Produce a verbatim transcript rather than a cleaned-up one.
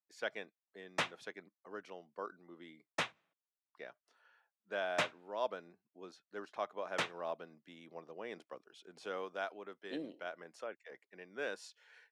second in the second original Burton movie, yeah, that Robin was, there was talk about having Robin be one of the Wayans brothers. And so that would have been mm. Batman's sidekick. And in this,